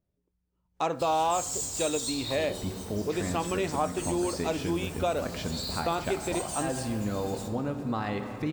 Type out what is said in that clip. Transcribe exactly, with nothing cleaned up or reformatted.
ਅਰਦਾਸ ਚੱਲਦੀ ਹੈ, ਉਹਦੇ ਸਾਹਮਣੇ ਹੱਥ ਜੋੜ ਅਰਜ਼ੋਈ ਕਰ ਤਾਂ ਕਿ ਤੇਰੇ ਅੰਦਰ